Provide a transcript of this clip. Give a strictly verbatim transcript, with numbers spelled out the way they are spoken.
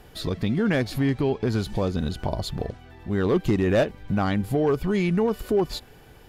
Selecting your next vehicle is as pleasant as possible. We are located at nine forty-three North fourth Street.